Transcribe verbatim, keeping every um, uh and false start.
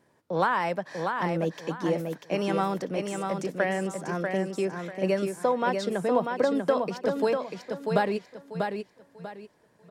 live, live, and make a gift. Make any amount, it makes a difference. Um, thank you again so much. Nos vemos pronto. Esto fue Barbie, Barbie, Barbie.